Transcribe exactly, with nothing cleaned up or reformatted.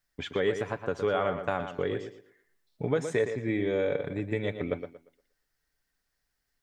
مش كويسه، حتى سوق العمل بتاعها مش كويس. وبس يا سيدي، آه، دي الدنيا كلها.